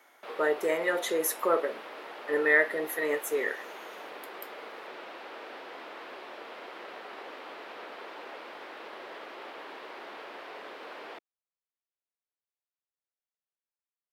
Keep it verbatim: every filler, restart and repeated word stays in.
by Daniel Chase Corbin, an American financier.